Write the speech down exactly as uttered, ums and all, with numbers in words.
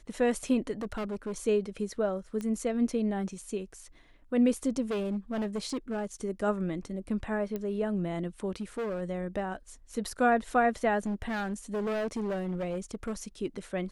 The first hint that the public received of his wealth was in seventeen ninety-six, when Mister Devine, one of the shipwrights to the government and a comparatively young man of forty-four or thereabouts, subscribed five thousand pounds to the loyalty loan raised to prosecute the French